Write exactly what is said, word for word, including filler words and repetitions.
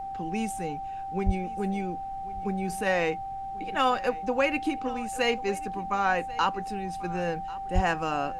policing when you when you when you say, you know, the way to keep police safe is to provide opportunities for them to have a,